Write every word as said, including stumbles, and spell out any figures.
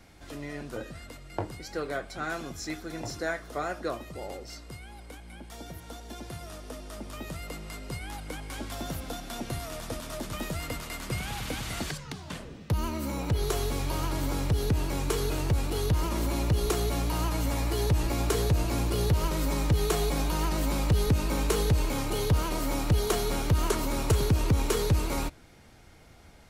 Afternoon, but we still got time. Let's see if we can stack five golf balls.